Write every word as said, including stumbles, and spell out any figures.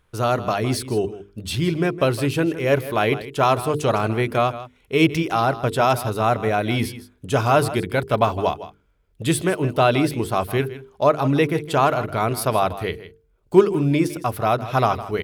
ہزار بایس کو جھیل میں پرسیژن ایئر فلائٹ چار سو چورانوے کا اے ٹی آر پچاس ہزار بیالیس جہاز گر کر تباہ ہوا جس میں انتالیس مسافر اور عملے کے چار ارکان سوار تھے، کل انیس افراد ہلاک ہوئے۔